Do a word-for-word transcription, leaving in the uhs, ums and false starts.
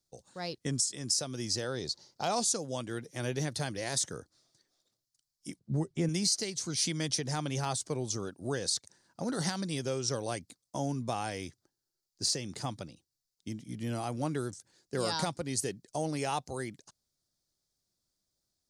right. in, in some of these areas. I also wondered, and I didn't have time to ask her, in these states where she mentioned how many hospitals are at risk, I wonder how many of those are like owned by the same company. You, you know, I wonder if there yeah. are companies that only operate